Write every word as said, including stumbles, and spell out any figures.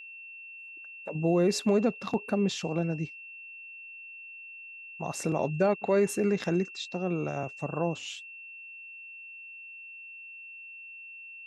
طب هو اسمه ايه ده؟ بتاخد كام من الشغلانة دي؟ ما اصل لو قبضها كويس، ايه اللي يخليك تشتغل آه، فراش؟